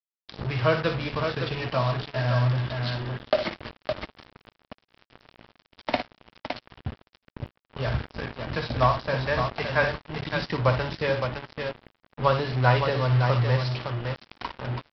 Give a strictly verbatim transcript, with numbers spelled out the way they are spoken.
We heard the beep of switching it on, and, and yeah, so it just locks, and then it has it has two buttons here. Buttons here. One is light and one light and one for mist.